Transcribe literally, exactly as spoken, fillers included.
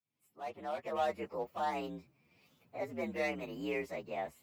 like an archaeological find. It hasn't been very many years, I guess.